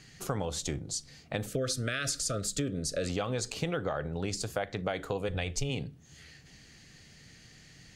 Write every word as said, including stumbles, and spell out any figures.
for most students and force masks on students as young as kindergarten least affected by COVID nineteen.